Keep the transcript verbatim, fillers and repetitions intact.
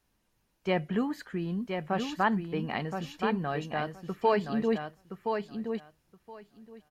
Der Bluescreen der verschwand wegen eines Systemneustarts, bevor ich ihn durch bevor ich ihn durch